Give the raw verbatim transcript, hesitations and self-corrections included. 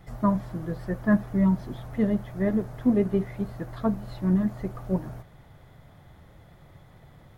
l'absence de cette influence spirituelle, tout l'édifice traditionnel s'écroule.